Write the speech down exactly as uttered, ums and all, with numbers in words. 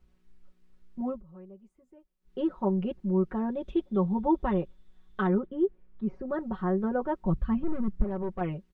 মোৰ ভয় লাগিছে যে এই সংগীত মোৰ কাৰণে ঠিক নহ'বও পাৰে আৰু ই কিছুমান ভাল নলগা কথাহে মনত পেলাব পাৰে।